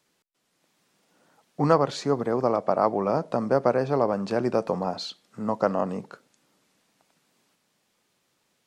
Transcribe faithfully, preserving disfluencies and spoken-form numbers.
Una versió breu de la paràbola també apareix a l'Evangeli de Tomàs, no canònic.